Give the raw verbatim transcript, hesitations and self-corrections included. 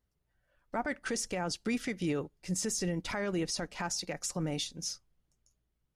Robert Christgau's brief review consisted entirely of sarcastic exclamations.